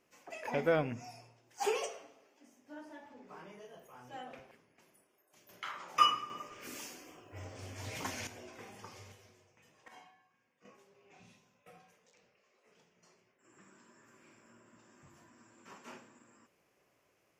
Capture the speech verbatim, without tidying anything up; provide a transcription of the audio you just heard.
खत्म।